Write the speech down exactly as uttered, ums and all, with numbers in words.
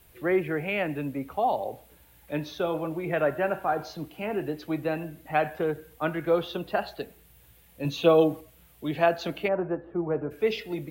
raise your hand and be called. And so when we had identified some candidates, we then had to undergo some testing. And so we've had some candidates who had officially